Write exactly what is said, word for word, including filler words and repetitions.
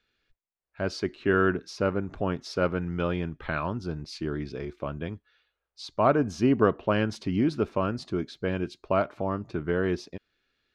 has secured seven point seven million pounds in Series A funding. Spotted Zebra plans to use the funds to expand its platform to various